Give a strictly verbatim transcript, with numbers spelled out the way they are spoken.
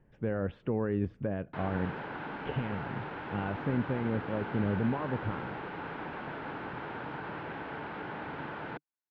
there are stories that are canon. Uh, same thing with, like, you know, the Marvel comics.